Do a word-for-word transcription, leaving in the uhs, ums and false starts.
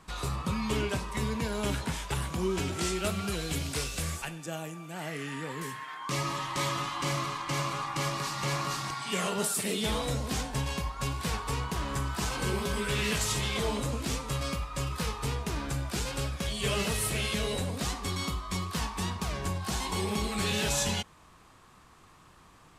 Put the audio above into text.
눈물 닦으며 아무 일 없는 듯 앉아있나요. 여보세요, 울려시오. 여보세요, 울려시오.